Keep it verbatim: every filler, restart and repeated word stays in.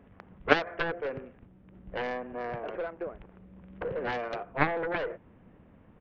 wrapped up and, and uh, that's what I'm doing. Uh, all the way.